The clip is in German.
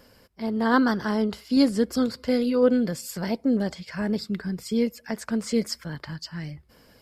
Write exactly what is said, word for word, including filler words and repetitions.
Er nahm an allen vier Sitzungsperioden des Zweiten Vatikanischen Konzils als Konzilsvater teil.